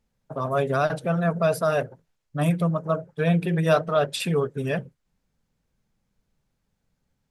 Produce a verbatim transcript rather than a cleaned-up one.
तो हवाई जहाज करने का पैसा है, नहीं तो मतलब ट्रेन की भी यात्रा अच्छी होती है।